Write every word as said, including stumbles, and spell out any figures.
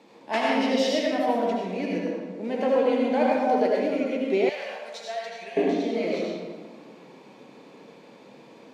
A energia chega na forma de comida, o metabolismo dá conta daquilo e libera uma quantidade grande de energia.